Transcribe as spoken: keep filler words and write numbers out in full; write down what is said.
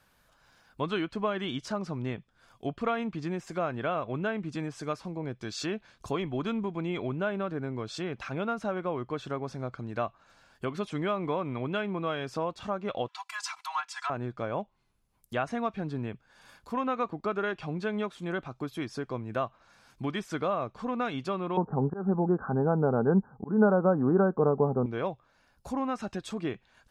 먼저 유튜브 아이디 이창섭님, 오프라인 비즈니스가 아니라 온라인 비즈니스가 성공했듯이 거의 모든 부분이 온라인화 되는 것이 당연한 사회가 올 것이라고 생각합니다. 여기서 중요한 건 온라인 문화에서 철학이 어떻게 작동할지가 아닐까요? 야생화 편지님, 코로나가 국가들의 경쟁력 순위를 바꿀 수 있을 겁니다. 무디스가 코로나 이전으로 경제 회복이 가능한 나라는 우리나라가 유일할 거라고 하던데요. 코로나 사태 초기